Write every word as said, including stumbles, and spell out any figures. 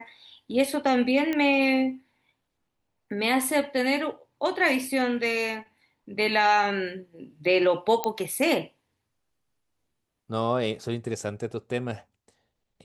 y eso también me, me hace obtener otra visión de, de la, de lo poco que sé. No, eh, son interesantes estos temas.